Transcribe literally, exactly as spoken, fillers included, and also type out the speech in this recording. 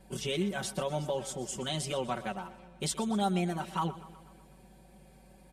Urgell es troba amb el Solsonès i el Berguedà. És com una mena de falc.